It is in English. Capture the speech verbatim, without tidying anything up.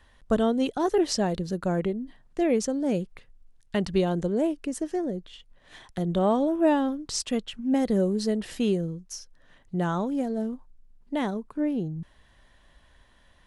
But on the other side of the garden there is a lake, and beyond the lake is a village, and all around stretch meadows and fields, now yellow, now green.